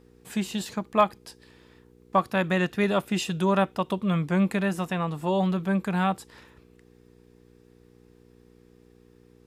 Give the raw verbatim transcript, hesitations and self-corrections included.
affiches geplakt. Pak dat je bij de tweede affiche door hebt dat op een bunker is, dat hij naar de volgende bunker gaat.